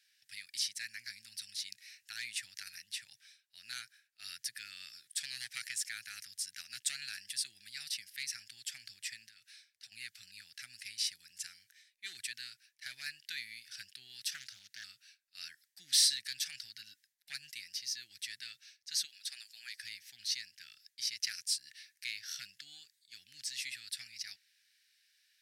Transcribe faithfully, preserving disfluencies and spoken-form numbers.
朋友一起在南港运动中心打羽球、打篮球。哦，那呃，这个创造他 Podcast， 刚刚大家都知道，那专栏就是我们邀请非常多创投圈的同业朋友，他们可以写文章，因为我觉得台湾对于很多创投的呃故事跟创投的观点，其实我觉得这是我们创投公会可以奉献的一些价值，给很多有募资需求的创业家。